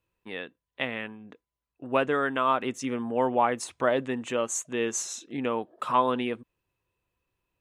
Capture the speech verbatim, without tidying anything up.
Yeah, and whether or not it's even more widespread than just this, you know, colony of